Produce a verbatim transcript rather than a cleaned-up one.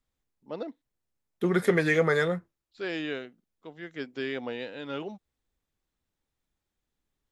¿Mande? ¿Tú crees que me llegue mañana? Sí, yo confío que te llegue mañana. En algún